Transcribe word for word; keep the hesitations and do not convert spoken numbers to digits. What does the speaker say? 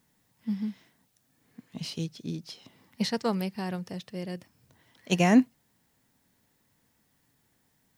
Uh-huh. És így, így. És hát van még három testvéred. Igen.